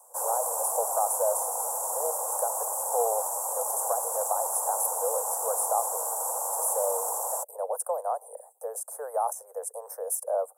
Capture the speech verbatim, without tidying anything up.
driving this whole process. Then you've got the people, you know, just riding their bikes past the village who are stopping to say, you know, what's going on here? There's curiosity, there's interest of